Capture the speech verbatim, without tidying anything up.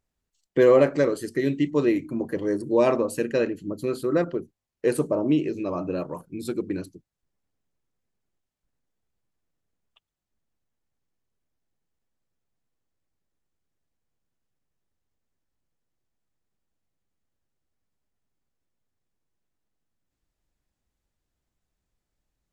Pero ahora, claro, si es que hay un tipo de como que resguardo acerca de la información del celular, pues eso para mí es una bandera roja. No sé qué opinas tú.